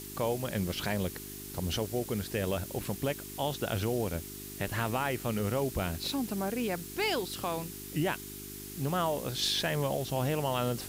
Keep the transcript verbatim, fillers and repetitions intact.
komen. En waarschijnlijk, ik kan me zo voor kunnen stellen, op zo'n plek als de Azoren. Het Hawaii van Europa. Santa Maria, beeldschoon. Ja, normaal zijn we ons al helemaal aan het